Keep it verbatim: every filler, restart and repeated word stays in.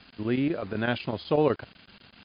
Lee of the National Solar Company.